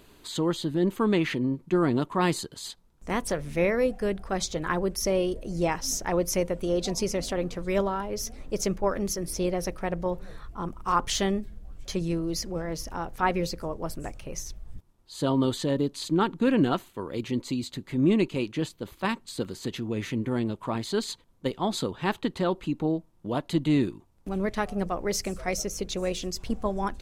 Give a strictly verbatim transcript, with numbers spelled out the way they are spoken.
source of information during a crisis? That's a very good question. I would say yes. I would say that the agencies are starting to realize its importance and see it as a credible um, option to use, whereas uh, five years ago it wasn't that case. Selmo said it's not good enough for agencies to communicate just the facts of a situation during a crisis. They also have to tell people what to do. When we're talking about risk and crisis situations, people want